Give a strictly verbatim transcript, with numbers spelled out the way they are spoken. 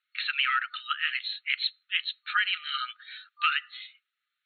is in the article, and it's it's it's pretty long, but